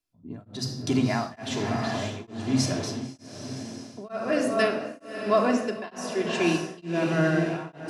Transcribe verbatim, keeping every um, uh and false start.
you know, just getting out actually playing. It was recess. What was the what was the best retreat you ever